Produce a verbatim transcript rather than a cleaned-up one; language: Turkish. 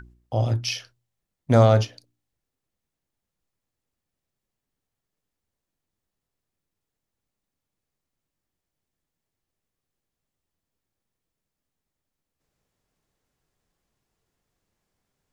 Ağaç. Ne ağacı?